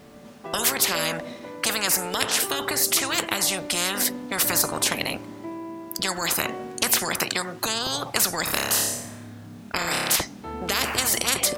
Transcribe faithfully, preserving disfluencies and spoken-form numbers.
Over time, giving as much focus to it as you give your physical training. You're worth it. It's worth it. Your goal is worth it. All right. That is it